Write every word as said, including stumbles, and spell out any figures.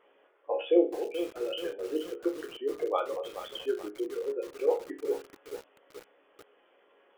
El seu ús ha de ser en la justa proporció que va de les masses i el conjunt de tensor i força.